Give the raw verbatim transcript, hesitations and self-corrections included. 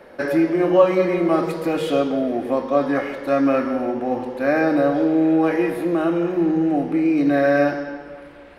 بغير ما اكتسبوا فقد احتملوا بهتانا وإثما مبينا.